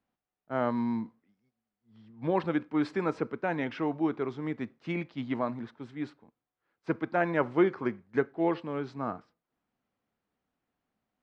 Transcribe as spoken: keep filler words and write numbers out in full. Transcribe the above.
ем, можна відповісти на це питання, якщо ви будете розуміти тільки євангельську звістку. Це питання-виклик для кожного з нас.